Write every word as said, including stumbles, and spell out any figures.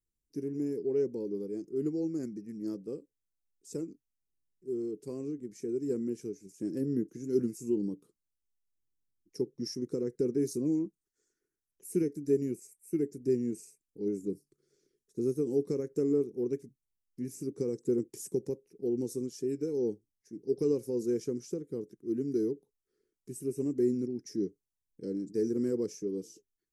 dirilmeyi oraya bağlıyorlar. Yani ölüm olmayan bir dünyada sen e, Tanrı gibi şeyleri yenmeye çalışıyorsun. Yani en büyük gücün ölümsüz olmak. Çok güçlü bir karakter değilsin ama sürekli deniyorsun. Sürekli deniyorsun o yüzden. İşte zaten o karakterler, oradaki bir sürü karakterin psikopat olmasının şeyi de o. Çünkü o kadar fazla yaşamışlar ki artık ölüm de yok. Bir süre sonra beyinleri uçuyor. Yani delirmeye başlıyorlar.